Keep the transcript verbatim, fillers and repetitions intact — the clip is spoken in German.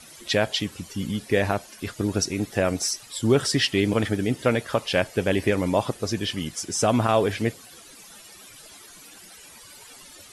ChatGPT eingegeben habe, ich brauche ein internes Suchsystem, wo ich mit dem Intranet kann chatten, welche Firmen machen das in der Schweiz. Somehow ist mit